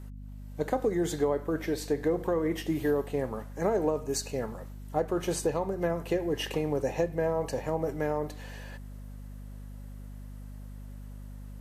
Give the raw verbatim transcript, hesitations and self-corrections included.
A couple years ago I purchased a GoPro H D Hero camera, and I love this camera. I purchased the helmet mount kit, which came with a head mount, a helmet mount,